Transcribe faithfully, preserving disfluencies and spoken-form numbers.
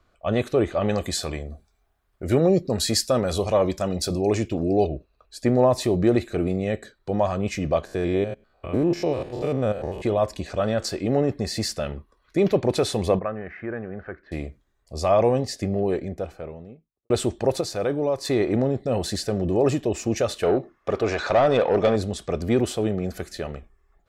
a niektorých aminokyselín. V imunitnom systéme zohrá vitamín C dôležitú úlohu. Stimuláciou bielých krviniek pomáha ničiť baktérie a vylučovať potrebné protilátky chrániace imunitný systém. Týmto procesom zabraňuje šíreniu infekcií. Zároveň stimuluje interferóny, ktoré sú v procese regulácie imunitného systému dôležitou súčasťou, pretože chránia organizmus pred vírusovými infekciami.